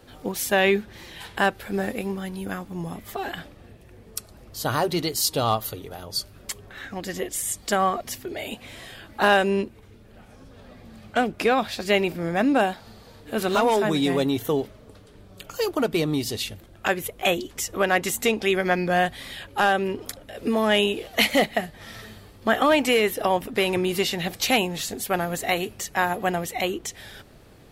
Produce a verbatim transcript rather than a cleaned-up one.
Also uh, promoting my new album, Wildfire. So how did it start for you, Els? How did it start for me? Um, oh, gosh, I don't even remember. It was a long time ago. How old were you when you thought, I want to be a musician? I was eight when I distinctly remember um, my... My ideas of being a musician have changed since when I was eight. Uh, when I was eight,